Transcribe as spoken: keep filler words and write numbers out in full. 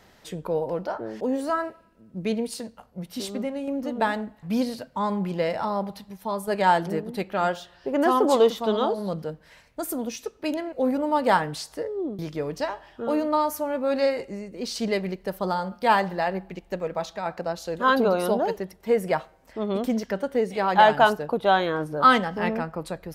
Çünkü orada. Hı. O yüzden benim için müthiş Hı. bir deneyimdi. Hı. Ben bir an bile aa bu tip fazla geldi, Hı. bu tekrar Peki nasıl tam buluştunuz? Olmadı. Nasıl buluştuk? Benim oyunuma gelmişti Hı. Bilge Hoca. Hı. Oyundan sonra böyle eşiyle birlikte falan geldiler. Hep birlikte böyle başka arkadaşlarıyla oturduk, sohbet ettik. Tezgah. Hı hı. İkinci kata tezgaha gelmişti. Erkan Kocak'ın yazdı. Aynen, Erkan Kocak